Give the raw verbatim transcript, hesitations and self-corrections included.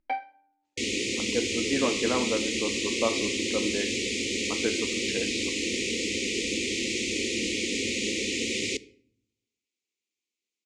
Al terzo giro anche Lauda ha risolto il passo su Tambè, ma senza successo.